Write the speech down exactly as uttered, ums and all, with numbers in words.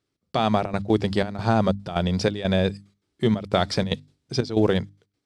päämääränä kuitenkin aina häämöttää, niin se lienee ymmärtääkseni se suurin